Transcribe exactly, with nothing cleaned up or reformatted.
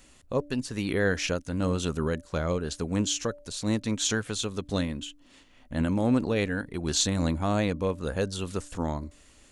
Up into the air shot the nose of the red cloud as the wind struck the slanting surface of the plains, and a moment later it was sailing high above the heads of the throng.